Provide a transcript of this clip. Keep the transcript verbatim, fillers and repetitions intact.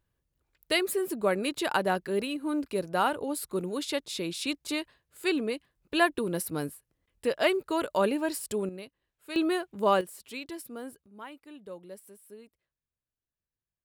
تٔمۍ سٕنٛزِ گۄڈنِچہِ اداکٲری ہُنٛد کِردار اوس کُنوُہ شیٚتھ شیٚیہِ شیٖتھ چہِ فِلمہِ پلاٹوٗنس منٛز، تہٕ أمۍ کوٚر اۄلِوَر سٕٹون نہِ فِلمہِ وال سٕٹریٖٹس منٛز مایکل ڈوگلَسس سۭتۍ۔